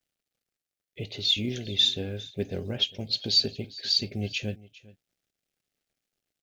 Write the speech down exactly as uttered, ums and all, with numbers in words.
It is usually served with a restaurant-specific signature.